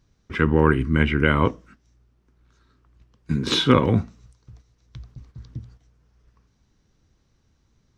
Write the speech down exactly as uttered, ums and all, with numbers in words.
which I've already measured out. And so